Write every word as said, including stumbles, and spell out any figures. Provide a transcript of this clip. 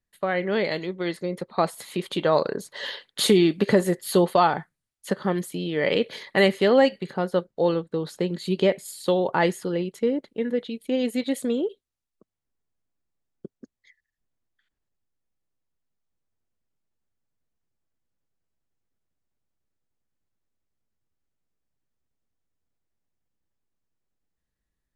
Before I know it, an Uber is going to cost fifty dollars to because it's so far to come see you, right? And I feel like because of all of those things, you get so isolated in the G T A. Is it just me?